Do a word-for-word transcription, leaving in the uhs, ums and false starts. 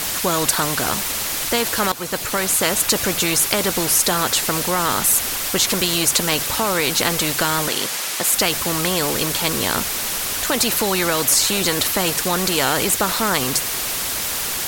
World Hunger. They've come up with a process to produce edible starch from grass, which can be used to make porridge and ugali, a staple meal in Kenya. twenty-four-year-old student Faith Wandia is behind.